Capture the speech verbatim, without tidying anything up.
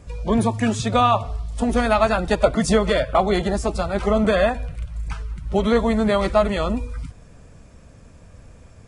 문석균 씨가 총선에 나가지 않겠다, 그 지역에 라고 얘기를 했었잖아요. 그런데 보도되고 있는 내용에 따르면